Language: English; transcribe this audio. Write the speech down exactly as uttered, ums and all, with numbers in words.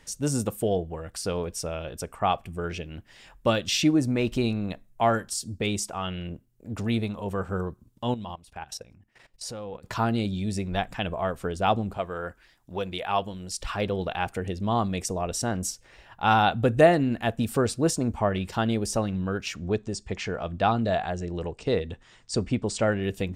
This is the full work, so it's a, it's a cropped version. But she was making arts based on grieving over her own mom's passing. So Kanye using that kind of art for his album cover when the album's titled after his mom makes a lot of sense. Uh, but then at the first listening party, Kanye was selling merch with this picture of Donda as a little kid. So people started to think